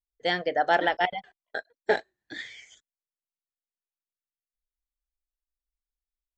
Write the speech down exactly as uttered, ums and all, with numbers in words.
tengan que tapar la cara.